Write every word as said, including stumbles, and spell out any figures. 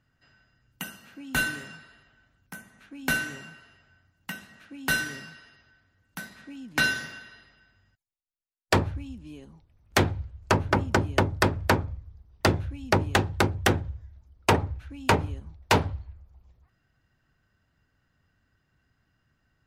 Preview. Preview. Preview. Preview. Preview. Preview. Preview. Preview.